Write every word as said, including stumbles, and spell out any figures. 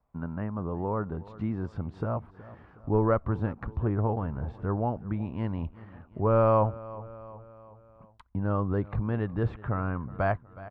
in the name of the Lord, that's Jesus himself, will represent complete holiness. There won't be any, well, you know, they committed this crime back